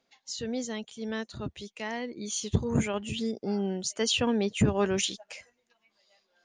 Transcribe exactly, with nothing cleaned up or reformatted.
Soumise à un climat tropical, il s'y trouve aujourd'hui une station météorologique.